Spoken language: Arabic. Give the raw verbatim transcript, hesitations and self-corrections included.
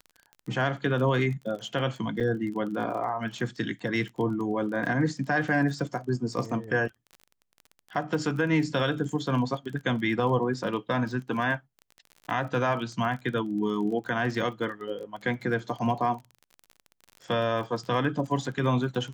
مش عارف كده اللي هو ايه، اشتغل في مجالي ولا اعمل شيفت للكارير كله، ولا انا نفسي، انت عارف انا نفسي افتح بيزنس اصلا إيه. بتاعي. حتى صدقني استغلت الفرصه لما صاحبي ده كان بيدور ويسال وبتاع، نزلت معاه قعدت ادعبس معاه كده، و- وهو كان عايز يأجر مكان كده يفتحوا مطعم. ف... فاستغلتها فرصه كده ونزلت اشوف